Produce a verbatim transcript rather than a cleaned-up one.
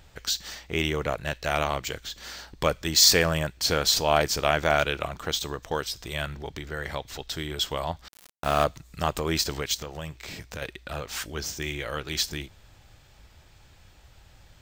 A D O dot net data objects. But these salient uh, slides that I've added on Crystal reports at the end will be very helpful to you as well. Uh, not the least of which the link that uh, with the, or at least the